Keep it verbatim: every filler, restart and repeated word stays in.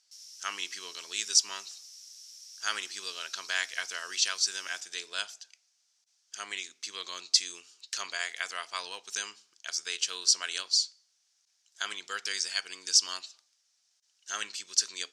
How many people are going to leave this month? How many people are going to come back after I reach out to them after they left? How many people are going to come back after I follow up with them after they chose somebody else? How many birthdays are happening this month? How many people took me up